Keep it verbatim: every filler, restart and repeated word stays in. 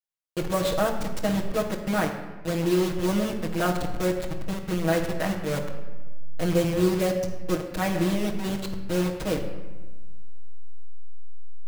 It was after ten o'clock at night when the old woman at last approached the twinkling light of Antwerp, and they knew that, for the time being at least, they were safe.